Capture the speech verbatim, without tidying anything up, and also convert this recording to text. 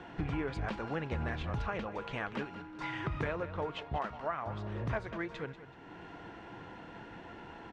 Two years after winning a national title with Cam Newton, Baylor coach Art Briles has agreed to an